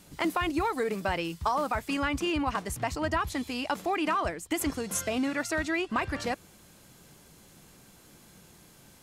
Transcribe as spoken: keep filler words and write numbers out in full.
and find your rooting buddy. All of our feline team will have the special adoption fee of forty dollars. This includes spay-neuter surgery, microchip,